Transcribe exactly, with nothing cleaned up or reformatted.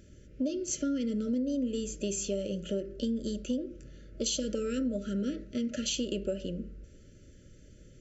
Names found in the nominee list this year include Ying E Ding, Isadhora Mohamed and Kashif Ibrahim.